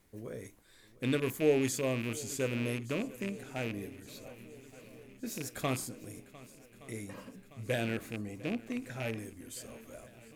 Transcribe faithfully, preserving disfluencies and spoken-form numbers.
away. And number four, we saw in verses seven and eight, don't think highly of yourself. This is constantly a banner for me. Don't think highly of yourself, Al.